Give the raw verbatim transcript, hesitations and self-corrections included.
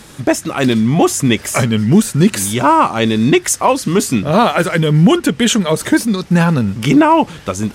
Am besten einen Muss-Nix. Einen Muss-Nix? Ja, einen Nix aus Müssen. Ah, also eine munte Mischung aus Küssen und Nernen. Genau, da sind